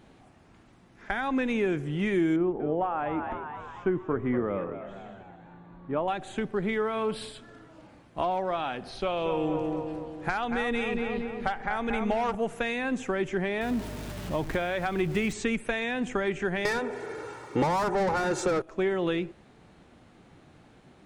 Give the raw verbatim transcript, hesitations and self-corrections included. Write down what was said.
How many of you like superheroes? Y'all like superheroes? All right, so how many, how many Marvel fans? Raise your hand. Okay, how many D C fans? Raise your hand. Marvel has uh, clearly